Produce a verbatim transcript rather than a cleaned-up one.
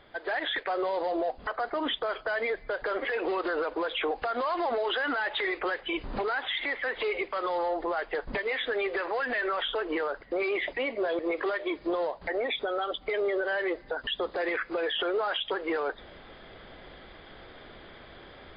А дальше по-новому. А потом, что останется, в конце года заплачу. По-новому уже начали платить. У нас все соседи по-новому платят. Конечно, недовольные, но что делать? Мне и стыдно не платить, но, конечно, нам всем не нравится, что тариф большой. Ну а что делать?